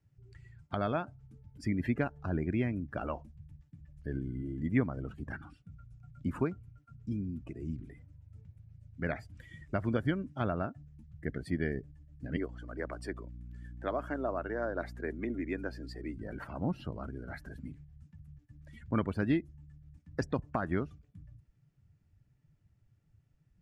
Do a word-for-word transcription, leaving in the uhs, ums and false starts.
Alalá significa alegría en caló, el idioma de los gitanos. Y fue increíble. Verás, la Fundación Alalá, que preside mi amigo José María Pacheco, trabaja en la barriada de las tres mil viviendas en Sevilla, el famoso barrio de las tres mil. Bueno, pues allí, estos payos